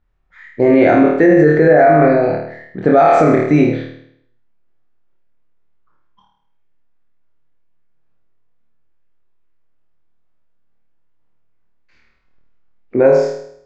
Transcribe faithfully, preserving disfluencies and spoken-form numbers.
يعني اما بتنزل كده يا عم بتبقى احسن بكتير. بس